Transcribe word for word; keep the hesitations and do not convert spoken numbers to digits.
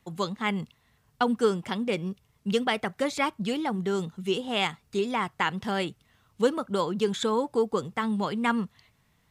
vận hành. Ông Cường khẳng định những bãi tập kết rác dưới lòng đường, vỉa hè chỉ là tạm thời. Với mật độ dân số của quận tăng mỗi năm,